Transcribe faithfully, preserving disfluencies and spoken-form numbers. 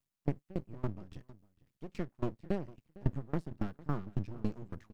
Pick your budget. Get your quote today at progressive dot com to join the over